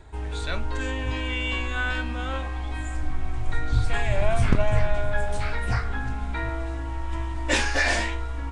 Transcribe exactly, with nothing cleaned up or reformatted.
Something I must say out loud.